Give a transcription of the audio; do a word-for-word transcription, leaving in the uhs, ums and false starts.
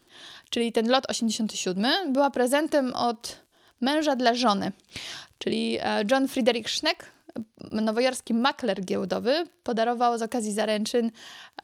czyli ten lot osiemdziesiąty siódmy, była prezentem od męża dla żony. Czyli John Friedrich Schneck, nowojorski makler giełdowy, podarował z okazji zaręczyn